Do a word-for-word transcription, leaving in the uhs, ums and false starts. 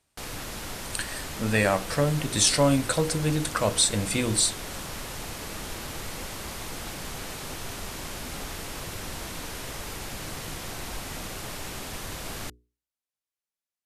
They are prone to destroying cultivated crops in fields.